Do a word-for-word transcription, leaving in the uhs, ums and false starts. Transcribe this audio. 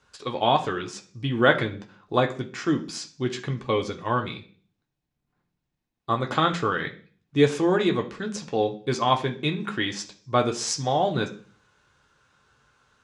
of authors be reckoned like the troops which compose an army. On the contrary, the authority of a principle is often increased by the smallness